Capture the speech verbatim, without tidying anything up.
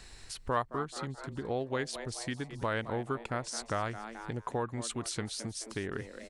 Proper seems to be always preceded by an overcast sky, in accordance with Simpson's theory.